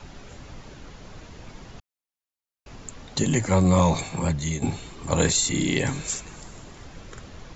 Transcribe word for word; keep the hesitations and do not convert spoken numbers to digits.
телеканал один россия.